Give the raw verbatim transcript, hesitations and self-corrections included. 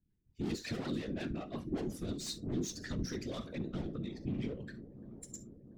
He is currently a member of Wolfers Roost Country Club in Albany, New York.